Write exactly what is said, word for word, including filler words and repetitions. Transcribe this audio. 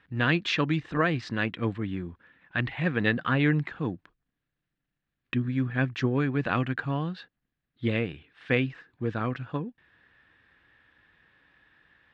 Night shall be thrice night over you, and heaven an iron cope. Do you have joy without a cause? Yea, faith without a hope?